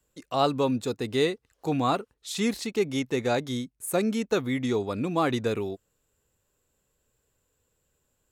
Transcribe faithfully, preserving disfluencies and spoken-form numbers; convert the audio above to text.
Album ಜೊತೆಗೆ, ಕುಮಾರ್ ಶೀರ್ಷಿಕೆ ಗೀತೆಗಾಗಿ ಸಂಗೀತ ವೀಡಿಯೊವನ್ನು ಮಾಡಿದರು.